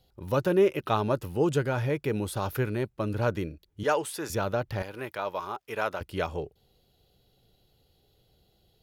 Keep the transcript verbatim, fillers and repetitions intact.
وطنِ اقامت وہ جگہ ہے کہ مسافر نے پندرہ دن یا اس سے زیادہ ٹھہرنے کا وہاں ارادہ کیا ہو۔